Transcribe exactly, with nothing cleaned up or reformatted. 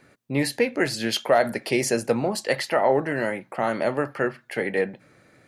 Newspapers described the case as the most extraordinary crime ever perpetrated.